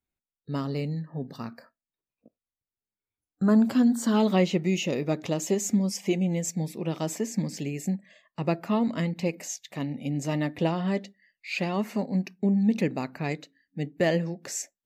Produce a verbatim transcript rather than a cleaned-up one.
Marlene Hobrak. Man kann zahlreiche Bücher über Klassismus, Feminismus oder Rassismus lesen, aber kaum ein Text kann in seiner Klarheit, Schärfe und Unmittelbarkeit mit Bell Hooks